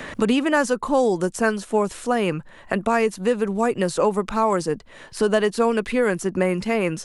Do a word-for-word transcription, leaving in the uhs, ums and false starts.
But even as a coal that sends forth flame, and by its vivid whiteness overpowers it, so that its own appearance it maintains,